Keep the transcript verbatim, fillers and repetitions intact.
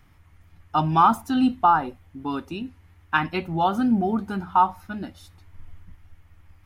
A masterly pie, Bertie, and it wasn't more than half finished.